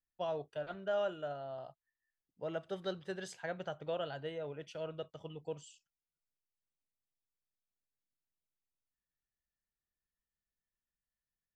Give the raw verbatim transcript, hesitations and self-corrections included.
والكلام ده، ولا ولا بتفضل بتدرس الحاجات بتاعت التجاره العاديه، والاتش ار ده بتاخد له كورس؟